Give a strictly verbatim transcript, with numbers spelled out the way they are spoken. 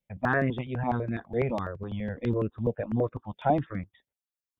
advantage that you have in that radar when you're able to look at multiple time frames.